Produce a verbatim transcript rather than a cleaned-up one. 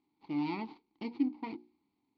So last, it's important.